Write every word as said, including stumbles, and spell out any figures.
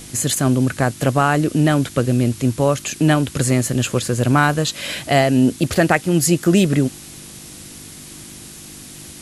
Inserção do mercado de trabalho, não de pagamento de impostos, não de presença nas Forças Armadas, um, e portanto há aqui um desequilíbrio